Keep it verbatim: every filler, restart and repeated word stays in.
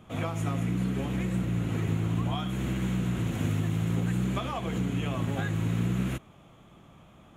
Là, c'est un film secondaire. Ouais. C'est pas grave, je veux dire. Bon.